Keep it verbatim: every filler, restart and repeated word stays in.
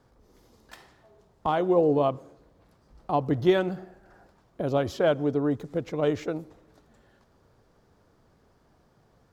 I will, uh, I'll begin, as I said, with a recapitulation.